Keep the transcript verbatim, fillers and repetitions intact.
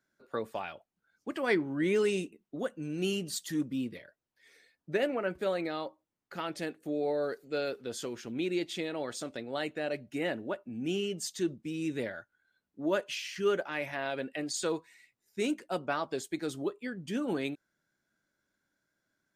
profile. What do I really, what needs to be there? Then when I'm filling out content for the, the social media channel or something like that, again, what needs to be there? What should I have? And, and so think about this, because what you're doing